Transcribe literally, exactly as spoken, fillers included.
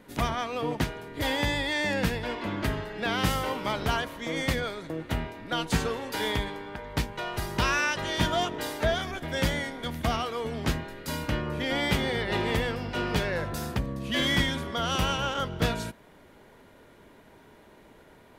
follow him. Now my life is not so dim. I give up everything to follow him. Yeah, he's my best